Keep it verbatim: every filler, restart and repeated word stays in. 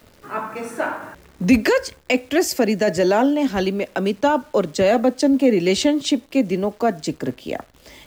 आपके साथ। दिग्गज एक्ट्रेस फरीदा जलाल ने हाल ही में अमिताभ और जया बच्चन के रिलेशनशिप के दिनों का जिक्र किया।